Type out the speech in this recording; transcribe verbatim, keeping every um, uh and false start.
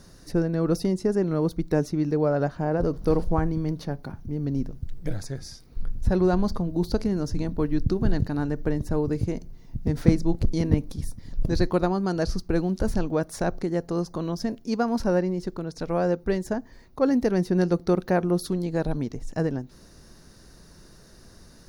de Neurociencias del Nuevo Hospital Civil de Guadalajara, doctor Juan Imenchaca. Bienvenido. Gracias. Saludamos con gusto a quienes nos siguen por YouTube, en el canal de Prensa U D G, en Facebook y en X. Les recordamos mandar sus preguntas al WhatsApp que ya todos conocen y vamos a dar inicio con nuestra rueda de prensa con la intervención del doctor Carlos Zúñiga Ramírez. Adelante.